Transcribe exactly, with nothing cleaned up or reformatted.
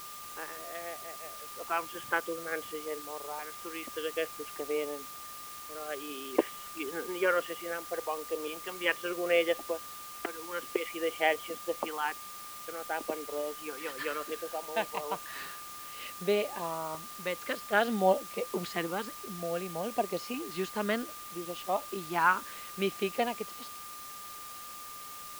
el camp s'està tornant la gent molt rara, els turistes aquests que venen, però i, i, jo no sé si anem per bon camí, han canviat les gonelles per, per una espècie de xarxes de filats que no tapen res, jo, jo, jo no sé com ho veu. Bé, uh, veig que estàs molt, que observes molt i molt, perquè sí, justament dius això i ja m'hi fiquen aquests festivals.